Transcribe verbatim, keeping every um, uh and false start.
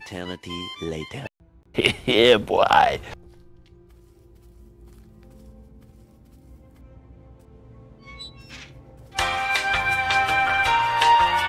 Eternity later. Yeah, boy.